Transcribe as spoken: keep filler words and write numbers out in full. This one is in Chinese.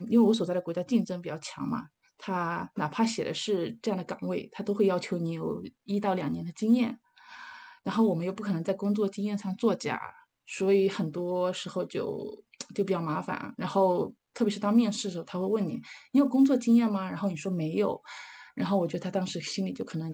因为我所在的国家竞争比较强嘛，他哪怕写的是这样的岗位，他都会要求你有一到两年的经验，然后我们又不可能在工作经验上作假，所以很多时候就就比较麻烦。然后特别是当面试的时候，他会问你你有工作经验吗？然后你说没有，然后我觉得他当时心里就可能